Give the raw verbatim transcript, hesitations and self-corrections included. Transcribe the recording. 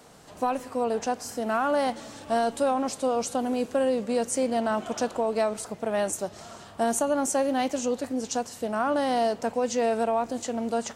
Kvalifikovali u četvrtfinale, to je ono što, što nam je i prvi bio cilj na početku ovog evropskog prvenstva. Sada nam sledi najteža utakmica za četvrtfinale, također verovatno će nam doći